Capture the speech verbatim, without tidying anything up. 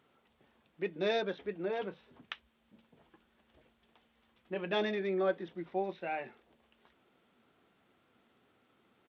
Bit nervous, bit nervous. Never done anything like this before, so